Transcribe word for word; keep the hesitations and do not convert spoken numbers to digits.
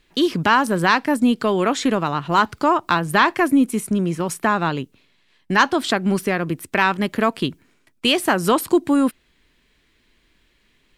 Ich báza zákazníkov rozširovala hladko a zákazníci s nimi zostávali. Na to však musia robiť správne kroky. Tie sa zoskupujú